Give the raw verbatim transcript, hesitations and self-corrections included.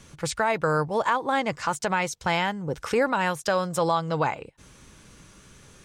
Prescriber will outline a customized plan with clear milestones along the way.